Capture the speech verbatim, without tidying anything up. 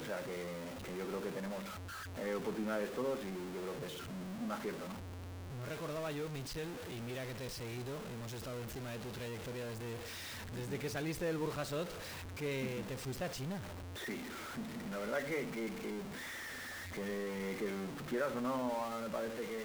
O sea que, que yo creo que tenemos eh, oportunidades todos y yo creo que es un, un acierto, ¿no? No recordaba yo, Michel, y mira que te he seguido, hemos estado encima de tu trayectoria desde, desde que saliste del Burjasot, que te fuiste a China. Sí, la verdad que, que, que, que, que quieras o no, me parece que